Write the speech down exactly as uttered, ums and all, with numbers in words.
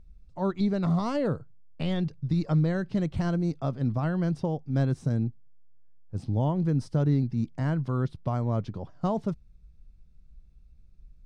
or even higher. And the American Academy of Environmental Medicine has long been studying the adverse biological health effects